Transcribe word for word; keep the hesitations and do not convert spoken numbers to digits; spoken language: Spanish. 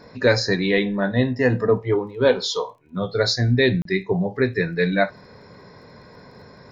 sería inmanente al propio universo, no trascendente como pretenden las